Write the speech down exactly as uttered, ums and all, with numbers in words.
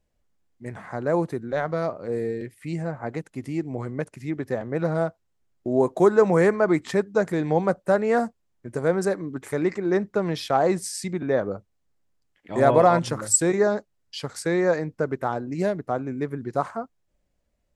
من حلاوة اللعبة آه، فيها حاجات كتير، مهمات كتير بتعملها، وكل مهمة بتشدك للمهمة التانية. انت فاهم ازاي؟ بتخليك اللي انت مش عايز تسيب اللعبة. اه هي عبارة اه عن شخصية شخصية انت بتعليها، بتعلي الليفل بتاعها.